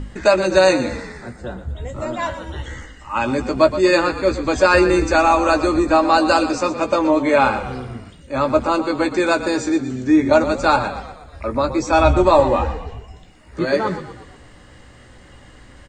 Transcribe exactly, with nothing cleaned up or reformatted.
में जाएंगे। अच्छा, नहीं तो बाकी यहाँ कुछ बचा ही नहीं, चारा उरा जो भी था माल जाल के सब खत्म हो गया है। यहाँ बथान पे बैठे रहते हैं, श्री घर बचा है और बाकी सारा डूबा हुआ है। तो